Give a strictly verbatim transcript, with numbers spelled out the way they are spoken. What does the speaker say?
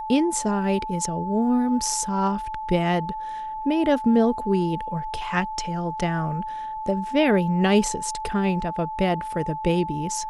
Inside is a warm, soft bed made of milkweed or cattail down, the very nicest kind of a bed for the babies.